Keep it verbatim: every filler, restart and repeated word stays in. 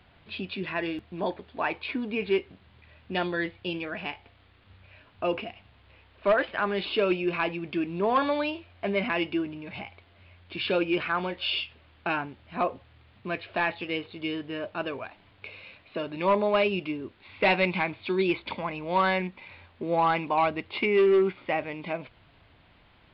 teach you how to multiply two-digit numbers in your head. Okay, first I'm going to show you how you would do it normally, and then how to do it in your head, to show you how much um, how much faster it is to do the other way. So the normal way, you do seven times three is twenty-one, one bar the two, seven times